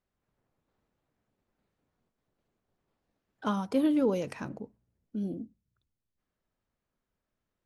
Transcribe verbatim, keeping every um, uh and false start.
啊，电视剧我也看过。嗯。